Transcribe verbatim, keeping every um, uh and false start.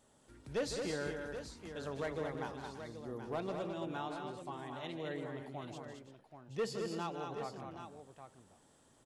This here is a regular mouse. Your run-of-the-mill mouse you will find anywhere, even in the corner store. This is not what we're talking about.